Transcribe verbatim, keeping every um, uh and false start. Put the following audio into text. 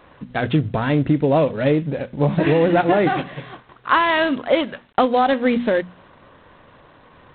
actually buying people out, right? What, what was that like? um, it, a lot of research.